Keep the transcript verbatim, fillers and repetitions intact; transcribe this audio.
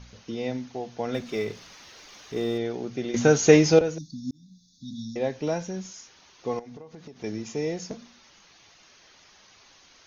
tiempo, ponle que eh, utilizas seis horas de tu día para ir a clases con un profe que te dice eso.